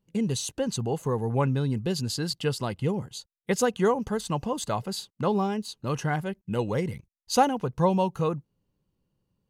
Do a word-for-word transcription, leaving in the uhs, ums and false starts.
Indispensable for over one million businesses just like yours. It's like your own personal post office. No lines, no traffic, no waiting. Sign up with promo code